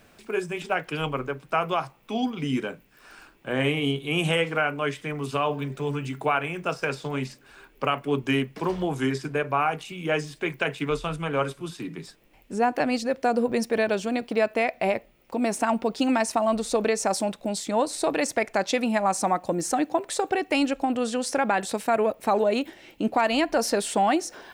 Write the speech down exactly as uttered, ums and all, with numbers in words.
presidente da Câmara, deputado Arthur Lira. É, em, em regra, nós temos algo em torno de quarenta sessões para poder promover esse debate e as expectativas são as melhores possíveis. Exatamente, deputado Rubens Pereira Júnior, eu queria até é, começar um pouquinho mais falando sobre esse assunto com o senhor, sobre a expectativa em relação à comissão e como que o senhor pretende conduzir os trabalhos. O senhor falou, falou aí em quarenta sessões,